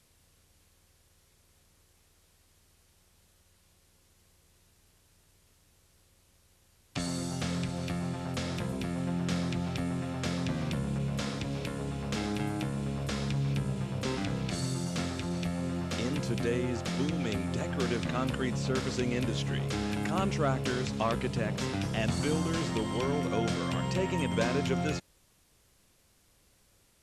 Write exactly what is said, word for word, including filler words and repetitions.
Today's booming decorative concrete surfacing industry, contractors, architects, and builders the world over are taking advantage of this